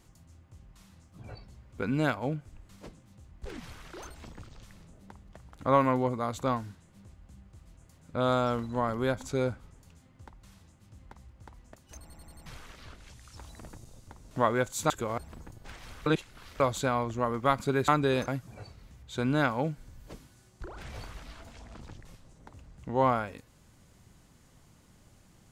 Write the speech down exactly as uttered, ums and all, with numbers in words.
But now, I don't know what that's done. Uh, right, we have to... Right, we have to start, guys. Ourselves. Right, we're back to this. And it. Okay. So now... Right.